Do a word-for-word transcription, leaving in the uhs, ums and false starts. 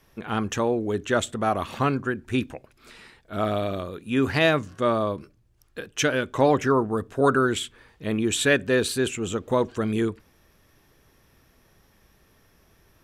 I'm told, with just about a hundred people. Uh, you have uh, ch- called your reporters, and you said this, this was a quote from you.